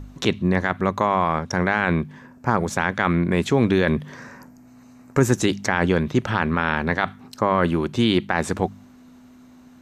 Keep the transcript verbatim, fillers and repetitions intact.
กิจนะครับแล้วก็ทางด้านภาคอุตสาหกรรมในช่วงเดือนพฤศจิกายนที่ผ่านมานะครับก็อยู่ที่ แปดสิบหก